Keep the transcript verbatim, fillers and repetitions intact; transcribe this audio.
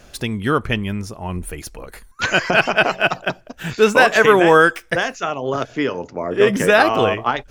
posting your opinions on Facebook. Does that okay, ever that, work? That's out of left field, Mark. Okay, exactly. Uh, I,